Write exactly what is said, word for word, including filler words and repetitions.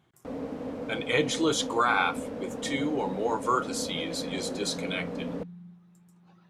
An edgeless graph with two or more vertices is disconnected.